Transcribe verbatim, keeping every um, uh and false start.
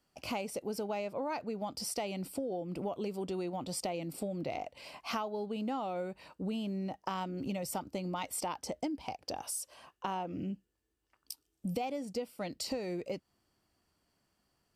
case, it was a way of, all right, we want to stay informed. What level do we want to stay informed at? How will we know when, um, you know, something might start to impact us? Um, that is different too. It